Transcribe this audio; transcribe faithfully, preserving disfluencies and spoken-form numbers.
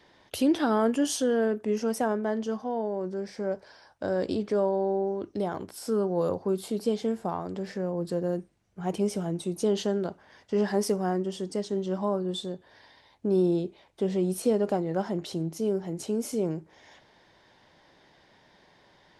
平常就是比如说下完班之后，就是呃一周两次我会去健身房，就是我觉得我还挺喜欢去健身的，就是很喜欢就是健身之后就是你就是一切都感觉到很平静、很清醒。